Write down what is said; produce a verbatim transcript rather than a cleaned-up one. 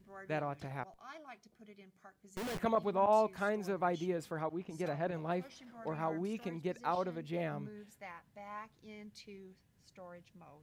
that ought to happen. Well, I like to put it in park position. We may come up with all kinds of ideas for how we can get so ahead in life or how we can get out of a jam. Moves that back into storage mode.